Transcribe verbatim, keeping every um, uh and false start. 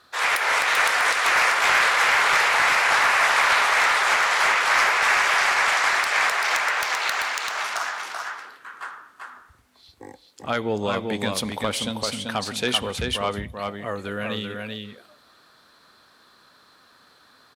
I will, uh, I will begin uh, some begin questions, some questions and conversation, conversation with Robbie. Robbie. Are there any, are there any